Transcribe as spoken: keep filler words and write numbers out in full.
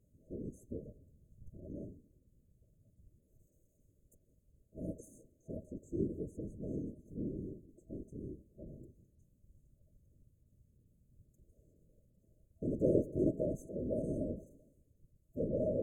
Holy Spirit. Amen. Acts chapter two, verses one through twenty-one. When the day of Pentecost arrived, they were all